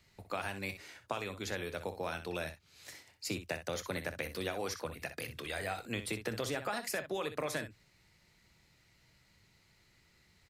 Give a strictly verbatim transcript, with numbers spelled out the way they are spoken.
hän, niin paljon kyselyitä koko ajan tulee siitä, että olisiko niitä pentuja, olisiko niitä pentuja. Ja nyt sitten tosiaan kahdeksan pilkku viisi prosenttia